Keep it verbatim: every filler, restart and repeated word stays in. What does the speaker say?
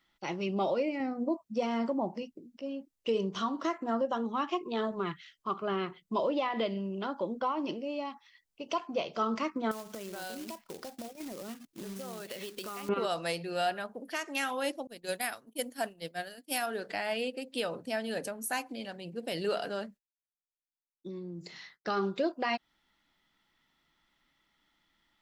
Tại vì mỗi ờ, quốc gia có một cái cái truyền thống khác nhau, cái văn hóa khác nhau mà, hoặc là mỗi gia đình nó cũng có những cái ờ, cái cách dạy con khác nhau tùy vào tính Vâng, cách của các bé nữa. Ừ. đúng rồi, tại vì tính cách Còn ờ, của mấy đứa nó cũng khác nhau ấy, không phải đứa nào cũng thiên thần để mà nó theo được cái cái kiểu theo như ở trong sách, nên là mình cứ phải lựa thôi. ừ. Còn trước đây